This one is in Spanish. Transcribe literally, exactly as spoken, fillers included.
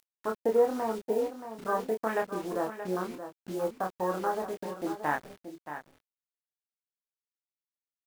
Posteriormente, rompe con la figuración y esta forma de representar.